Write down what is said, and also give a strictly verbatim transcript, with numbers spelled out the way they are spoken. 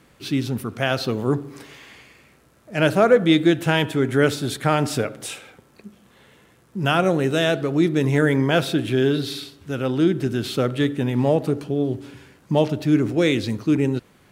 season for Passover, and I thought it'd be a good time to address this concept. Not only that, but we've been hearing messages that allude to this subject in a multiple multitude of ways, including the